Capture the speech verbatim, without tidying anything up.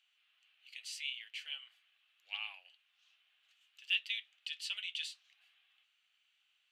You can see your trim. Wow. Did that dude, did somebody just...